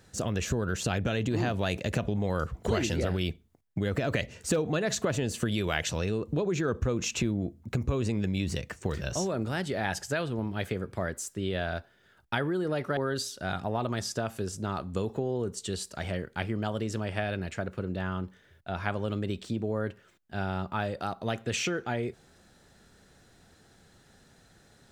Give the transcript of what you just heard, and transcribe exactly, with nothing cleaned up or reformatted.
on the shorter side, but I do have like a couple more questions. Please, yeah. Are we we okay? Okay. So my next question is for you, actually. What was your approach to composing the music for this? Oh, I'm glad you asked, because that was one of my favorite parts. The uh, I really like scores. Uh, a lot of my stuff is not vocal. It's just I hear I hear melodies in my head and I try to put them down. Uh, I have a little MIDI keyboard. Uh, I uh, like the shirt. I